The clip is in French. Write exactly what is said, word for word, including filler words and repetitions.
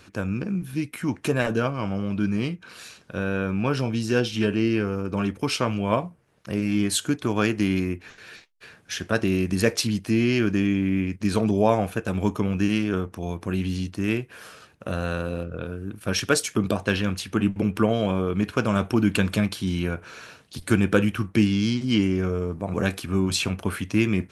Tu as même vécu au Canada à un moment donné. Euh, moi, j'envisage d'y aller euh, dans les prochains mois. Et est-ce que tu aurais des, je sais pas, des, des activités, euh, des, des endroits en fait à me recommander euh, pour, pour les visiter? Euh, Enfin, je sais pas si tu peux me partager un petit peu les bons plans. Euh, mets-toi dans la peau de quelqu'un qui euh, qui connaît pas du tout le pays et euh, bon voilà, qui veut aussi en profiter, mais